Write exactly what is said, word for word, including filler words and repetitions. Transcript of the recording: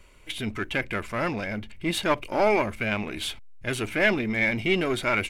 and protect our farmland, he's helped all our families. As a family man, he knows how to